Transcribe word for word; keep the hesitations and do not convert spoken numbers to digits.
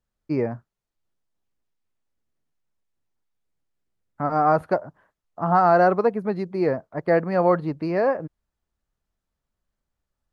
है। हाँ आज का। हाँ आर आर पता किसमें जीती है, एकेडमी अवार्ड जीती है।